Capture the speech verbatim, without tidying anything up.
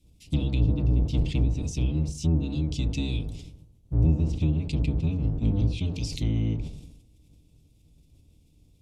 Il engageait des détectives privés. C'est, c'est vraiment le signe d'un homme qui était euh, désespéré quelque part. Oui, bien sûr, parce que